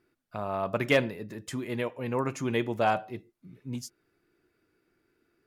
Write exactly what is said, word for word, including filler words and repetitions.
Uh, but again, it, to in, in order to enable that, it needs